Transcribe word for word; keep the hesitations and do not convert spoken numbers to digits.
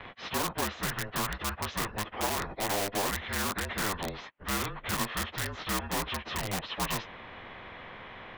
Start by saving thirty-three percent with Prime on all body care and candles. Then get a fifteen stem bunch of tulips for just